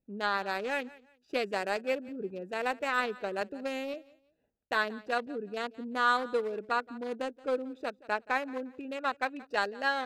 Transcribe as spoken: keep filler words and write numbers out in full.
नारायण, शेजारागेर भुरगें जालां तें आयकलां तुवें? तांच्या भुरग्याक नांव दवरपाक मदत करूंक शकता काय म्हूण तिणें म्हाका विचारलां.